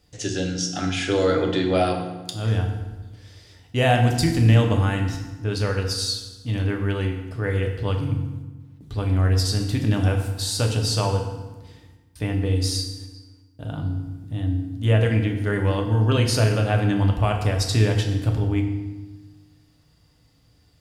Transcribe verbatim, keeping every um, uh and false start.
citizens, I'm sure it will do well. Oh yeah. Yeah, and with tooth and nail behind those artists, you know, they're really great at plugging plugging artists, and Tooth and Nail have such a solid fan base. Um, and yeah, they're going to do very well. We're really excited about having them on the podcast too, actually, in a couple of weeks.